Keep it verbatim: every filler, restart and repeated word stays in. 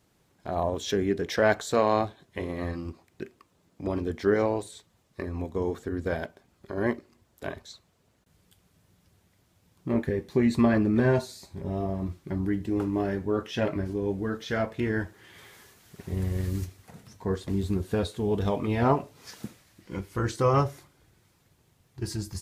I'll show you the track saw and the, one of the drills, and we'll go through that. Alright, thanks. Okay, please mind the mess. Um, I'm redoing my workshop, my little workshop here, and of course I'm using the Festool to help me out. Uh, first off, this is the